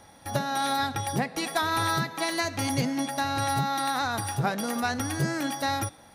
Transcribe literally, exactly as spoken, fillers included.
ಘಟಿಕಾ ಚಲದಿ ನಿಂತ ಹನುಮಂತ